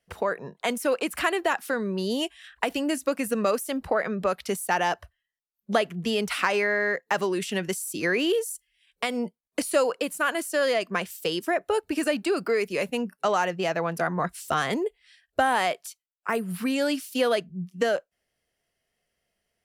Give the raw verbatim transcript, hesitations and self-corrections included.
important. And so it's kind of that for me, I think this book is the most important book to set up like the entire evolution of the series. And so it's not necessarily like my favorite book, because I do agree with you. I think a lot of the other ones are more fun, but I really feel like the